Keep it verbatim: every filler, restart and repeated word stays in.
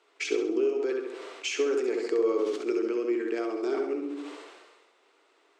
A little bit short. I think I could go another millimeter down on that one.